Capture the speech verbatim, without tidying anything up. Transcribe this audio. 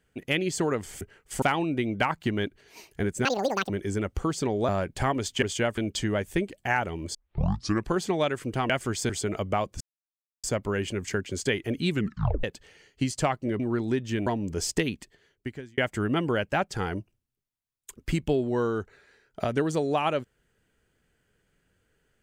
any sort of founding document, and it's not a legal document, is in a personal letter, uh, Thomas Jefferson to, I think, Adams. It's in a personal letter from Thomas Jefferson about the separation of church and state. And even it, he's talking about religion from the state, because you have to remember at that time, people were, uh, there was a lot of